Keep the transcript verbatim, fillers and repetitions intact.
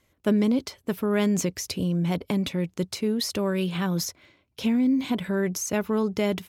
The minute the forensics team had entered the two-story house, Karen had heard several dead